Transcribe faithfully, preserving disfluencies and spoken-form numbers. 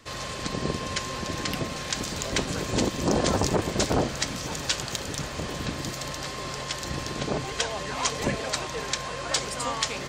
talking.